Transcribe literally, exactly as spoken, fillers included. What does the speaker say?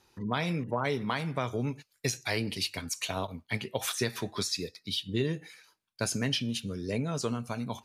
Mein Why, mein Warum ist eigentlich ganz klar und eigentlich auch sehr fokussiert. Ich will, dass Menschen nicht nur länger, sondern vor allen Dingen auch